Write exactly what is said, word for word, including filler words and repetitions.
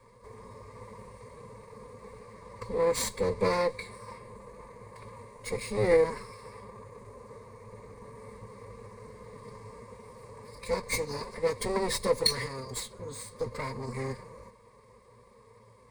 Let's go back to here. Capture that. I got too many stuff in my hands. That's the problem here.